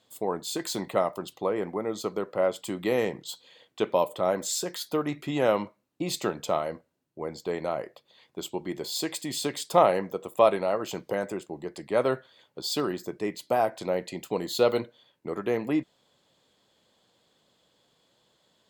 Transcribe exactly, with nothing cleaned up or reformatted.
four and six in conference play and winners of their past two games. Tip-off time, six thirty p m Eastern Time, Wednesday night. This will be the sixty-sixth time that the Fighting Irish and Panthers will get together, a series that dates back to nineteen twenty-seven. Notre Dame leads